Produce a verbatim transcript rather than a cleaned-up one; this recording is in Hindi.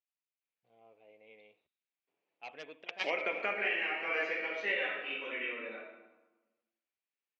हाँ भाई, नहीं नहीं, आपने कुत्ता खाया? और कब का प्लान है आपका वैसे, कब से आपकी हॉलिडे वगैरह?